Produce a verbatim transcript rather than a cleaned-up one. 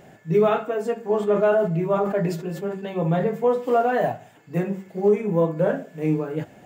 दीवार पर ऐसे फोर्स लगा रहा, दीवार का डिस्प्लेसमेंट नहीं हुआ, मैंने फोर्स तो लगाया, देन कोई वर्क डन नहीं हुआ।